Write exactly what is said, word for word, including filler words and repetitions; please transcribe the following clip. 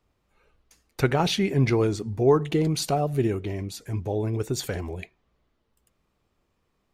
Togashi enjoys board game style video games and bowling with his family.